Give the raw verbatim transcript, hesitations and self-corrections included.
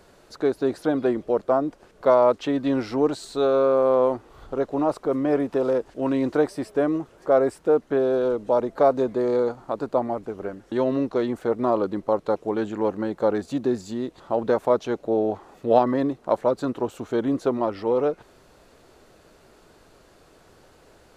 Că este extrem de important ca cei din jur să recunoască meritele unui întreg sistem care stă pe baricade de atâta mare de vreme. E o muncă infernală din partea colegilor mei care zi de zi au de-a face cu oameni aflați într-o suferință majoră.